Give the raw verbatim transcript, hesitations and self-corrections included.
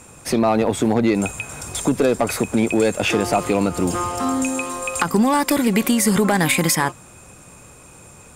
Maximálně osm hodin. Skutr je pak schopný ujet až šedesát kilometrů. Akumulátor vybitý zhruba na šedesát